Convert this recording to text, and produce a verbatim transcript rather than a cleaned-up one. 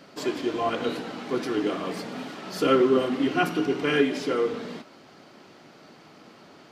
if you like, of Budgerigars. So um, you have to prepare your show